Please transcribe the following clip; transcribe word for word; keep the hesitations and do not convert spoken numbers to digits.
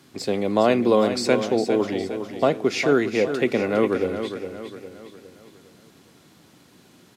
a mind-blowing sensual orgy. Mike was sure he had taken an overdose.